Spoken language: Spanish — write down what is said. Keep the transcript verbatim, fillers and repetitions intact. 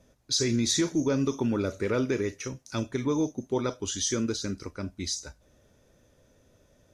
Se inició jugando como lateral derecho, aunque luego ocupó la posición de centrocampista.